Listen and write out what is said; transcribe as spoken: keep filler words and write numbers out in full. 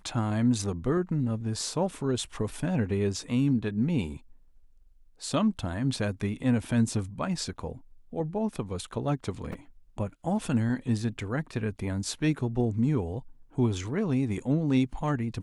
times the burden of this sulphurous profanity is aimed at me, sometimes at the inoffensive bicycle, or both of us collectively. But oftener is it directed at the unspeakable mule, who is really the only party to